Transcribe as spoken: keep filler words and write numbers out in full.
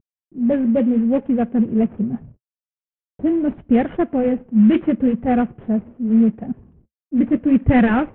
bez zbędnej zwłoki zatem lecimy. Czynność pierwsza to jest bycie tu i teraz przez minutę. Bycie tu i teraz